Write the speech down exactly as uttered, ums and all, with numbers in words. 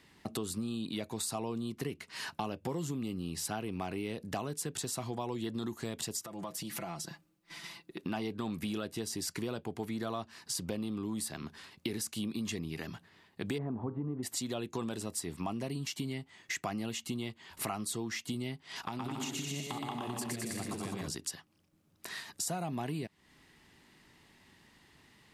A to zní jako salonní trik, ale porozumění Sary Marie dalece přesahovalo jednoduché představovací fráze. Na jednom výletě si skvěle popovídala s Benym Lewisem, irským inženýrem. Během hodiny vystřídali konverzaci v mandarínštině, španělštině, francouzštině, angličtině a americkém znakovém jazyce. Sara Maria